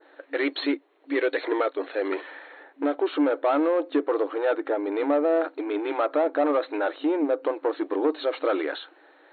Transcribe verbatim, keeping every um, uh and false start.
Ρήψη πυροτεχνημάτων, Θέμη. Να ακούσουμε πάνω και πρωτοχρονιάτικα μηνύματα, μηνύματα κάνοντας την αρχή με τον Πρωθυπουργό της Αυστραλίας.